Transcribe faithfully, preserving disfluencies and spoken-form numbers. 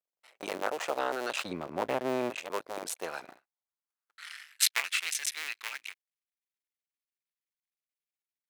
je narušován naším moderním životním stylem. Společně se svými kolegy